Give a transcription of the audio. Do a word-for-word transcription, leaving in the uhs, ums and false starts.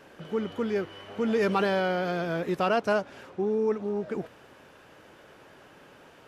بكل بكل كل معناها اطاراتها و